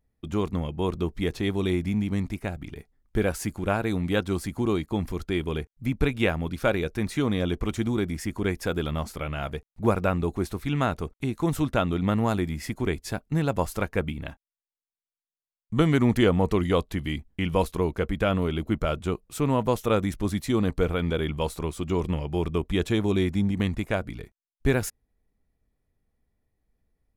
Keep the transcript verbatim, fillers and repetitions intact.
Giorno a bordo piacevole ed indimenticabile. Per assicurare un viaggio sicuro e confortevole, vi preghiamo di fare attenzione alle procedure di sicurezza della nostra nave, guardando questo filmato e consultando il manuale di sicurezza nella vostra cabina. Benvenuti a Motor Yacht T V. Il vostro capitano e l'equipaggio sono a vostra disposizione per rendere il vostro soggiorno a bordo piacevole ed indimenticabile. Per ass-